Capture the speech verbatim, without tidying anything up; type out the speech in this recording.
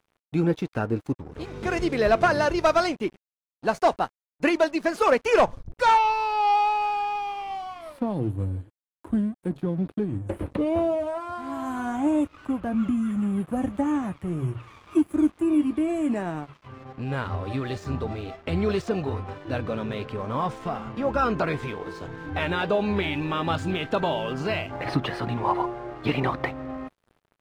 di una città del futuro. Incredibile, la palla arriva a Valenti! La stoppa! Dribba il difensore, tiro! Gol! Salve, qui è John Cleese. Ah, ecco bambini, guardate! I fruttini di Bena! Now you listen to me, and you listen good. They're gonna make you an offer. You can't refuse. And I don't mean Mama's meatballs, eh? È successo di nuovo, ieri notte.